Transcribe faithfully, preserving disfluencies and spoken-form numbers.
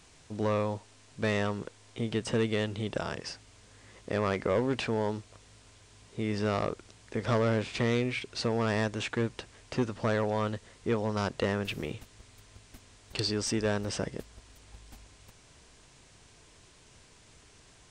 blow, bam, he gets hit again, he dies. And when I go over to him, he's uh the color has changed, so when I add the script to the player one, it will not damage me, because you'll see that in a second.